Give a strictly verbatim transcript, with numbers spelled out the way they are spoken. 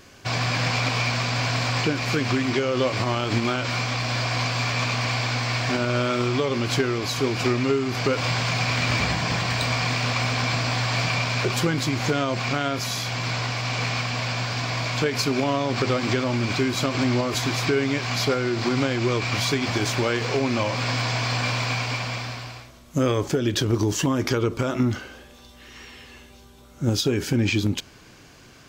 Don't think we can go a lot higher than that. Uh, a lot of material still to remove, but a twenty thou pass takes a while, but I can get on and do something whilst it's doing it, so we may well proceed this way or not. Well, a fairly typical fly cutter pattern. I say finishes and